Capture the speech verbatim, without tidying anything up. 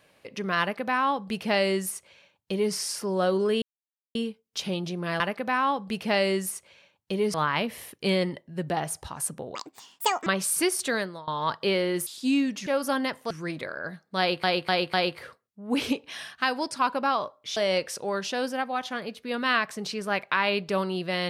dramatic about because it is slowly changing my life about because it is life in the best possible way. So my sister-in-law is huge shows on Netflix reader. Like, like, like, like we, I will talk about Netflix or shows that I've watched on H B O Max. And she's like, I don't even